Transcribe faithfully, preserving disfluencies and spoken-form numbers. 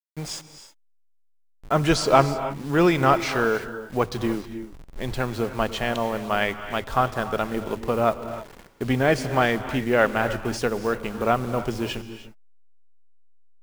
I'm just, I'm really not sure what to do in terms of my channel and my, my content that I'm able to put up. It'd be nice if my P V R magically started working, but I'm in no position